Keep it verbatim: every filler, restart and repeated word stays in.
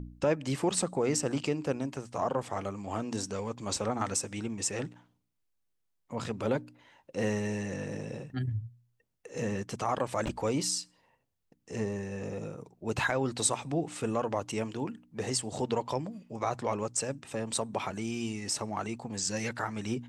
طيب دي فرصة كويسة ليك انت ان انت تتعرف على المهندس دوت مثلا على سبيل المثال، واخد بالك؟ آه مم. آه تتعرف عليه كويس، آه وتحاول تصاحبه في الاربع ايام دول، بحيث وخد رقمه وابعت له على الواتساب، فاهم؟ صبح عليه، السلام عليكم، ازيك، عامل ايه،